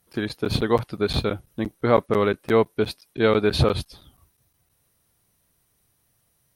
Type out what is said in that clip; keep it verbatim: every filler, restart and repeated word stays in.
sellistesse kohtadesse ning pühapäeval Etioopiast ja Odessast.